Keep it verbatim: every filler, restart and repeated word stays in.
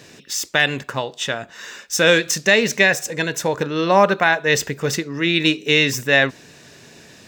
spend culture. So today's guests are going to talk a lot about this because it really is their